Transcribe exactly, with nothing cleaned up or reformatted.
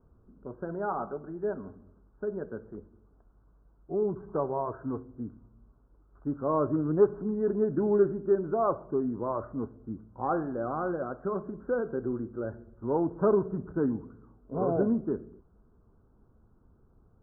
To jsem já, dobrý den. Sedněte si. Úcta vášnosti. Přicházím v nesmírně důležitém zástoji vášnosti. Ale, ale, a čeho si přejete, Důlitle? Svou dceru si přeju. Oh. Rozumíte?